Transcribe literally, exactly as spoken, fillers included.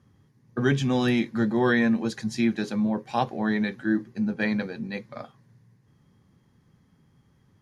Originally, Gregorian was conceived as a more pop-oriented group in the vein of Enigma.